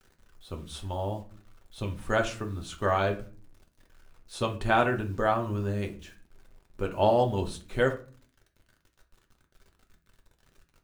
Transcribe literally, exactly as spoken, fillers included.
some small, some fresh from the scribe, some tattered and brown with age, but all most careful